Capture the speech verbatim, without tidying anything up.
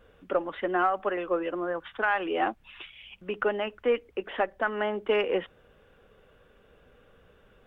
promocionado por el gobierno de Australia. Be Connected exactamente es